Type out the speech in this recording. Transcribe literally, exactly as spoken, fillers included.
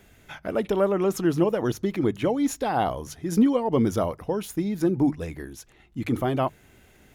I'd like to let our listeners know that we're speaking with Joey Styles. His new album is out, Horse Thieves and Bootleggers. You can find out